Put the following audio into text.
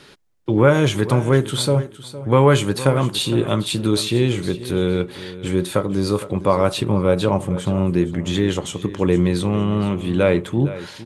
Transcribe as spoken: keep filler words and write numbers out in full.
Ouais, je vais t'envoyer tout ça. Ouais, ouais, je vais te faire un petit, un petit dossier. Je vais te, je vais te faire des offres comparatives, on va dire, en fonction des budgets, genre surtout pour les maisons, villas et tout.